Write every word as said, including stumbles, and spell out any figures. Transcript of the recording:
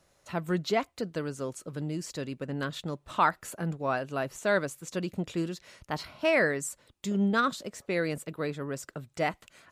have rejected the results of a new study by the National Parks and Wildlife Service. The study concluded that hares do not experience a greater risk of death